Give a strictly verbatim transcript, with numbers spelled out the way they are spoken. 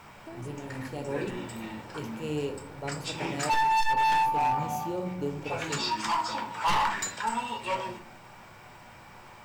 de iniciar hoy es que vamos a tener el inicio de un proyecto.